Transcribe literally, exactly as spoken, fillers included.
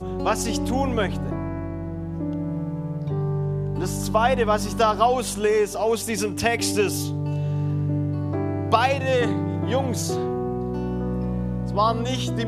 was ich tun möchte. Das Zweite, was ich da rauslese aus diesem Text ist, beide Jungs, es waren nicht die